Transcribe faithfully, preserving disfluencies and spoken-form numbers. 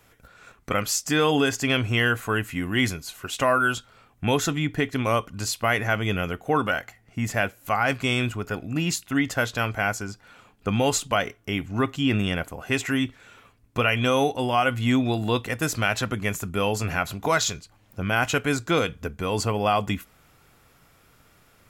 But I'm still listing him here for a few reasons. For starters, most of you picked him up despite having another quarterback. He's had five games with at least three touchdown passes, the most by a rookie in the N F L history. But I know a lot of you will look at this matchup against the Bills and have some questions. The matchup is good. The Bills have allowed the